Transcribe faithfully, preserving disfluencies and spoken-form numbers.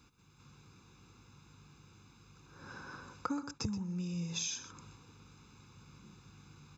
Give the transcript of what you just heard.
как ты умеешь